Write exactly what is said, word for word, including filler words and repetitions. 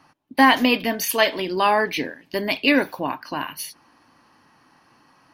That made them slightly larger than the Iroquois class.